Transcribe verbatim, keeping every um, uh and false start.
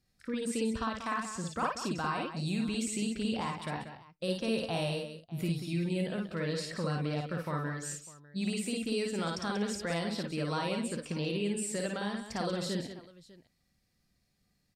Green Scene Podcast is brought to you by U B C P ACTRA, aka the Union of British Columbia Performers. U B C P is an autonomous branch of the Alliance of Canadian Cinema, Television,